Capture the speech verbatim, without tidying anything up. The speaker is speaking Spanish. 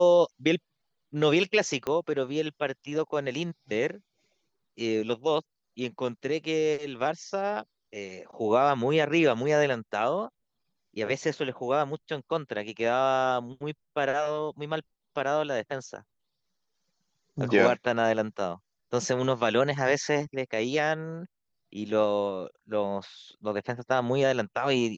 vi el, no vi el clásico, pero vi el partido con el Inter, eh, los dos, y encontré que el Barça eh, jugaba muy arriba, muy adelantado, y a veces eso le jugaba mucho en contra, que quedaba muy parado, muy mal parado en la defensa al Ya. jugar tan adelantado. Entonces unos balones a veces le caían y lo- los, los defensas estaban muy adelantados y